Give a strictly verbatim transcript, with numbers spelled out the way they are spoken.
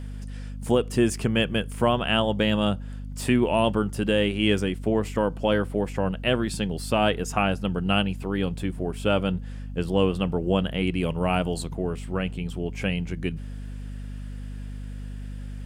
flipped his commitment from Alabama to Auburn today. He is a four-star player, four-star on every single site, as high as number ninety-three on two forty-seven, as low as number one eighty on Rivals. Of course, rankings will change a good